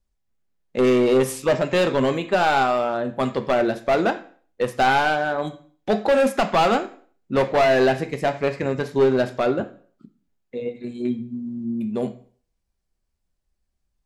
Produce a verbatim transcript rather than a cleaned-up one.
Eh, es bastante ergonómica en cuanto para la espalda. Está un poco destapada, lo cual hace que sea fresca y no te sude de la espalda. Eh, y no.